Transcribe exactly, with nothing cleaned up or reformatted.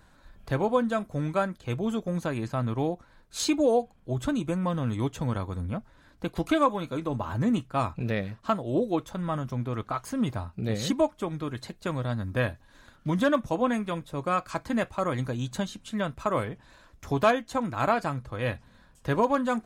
대법원장 공간 개보수 공사 예산으로 십오억 오천이백만 원을 요청을 하거든요. 근데 국회가 보니까 이게 너무 많으니까 네. 한 오억 오천만 원 정도를 깎습니다. 네. 십억 정도를 책정을 하는데 문제는 법원행정처가 같은 해 팔월, 그러니까 이천십칠 년 팔월 조달청 나라장터에 대법원장